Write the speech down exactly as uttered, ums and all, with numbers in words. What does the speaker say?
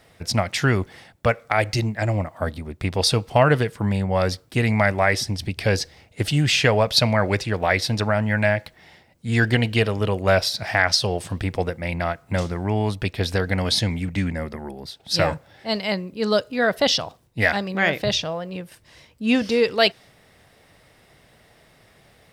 It's not true, but I didn't, I don't want to argue with people. So part of it for me was getting my license, because if you show up somewhere with your license around your neck, you're going to get a little less hassle from people that may not know the rules, because they're going to assume you do know the rules. So, yeah. and, and you look, you're official. Yeah. I mean, you're right. official, and you've, you do like,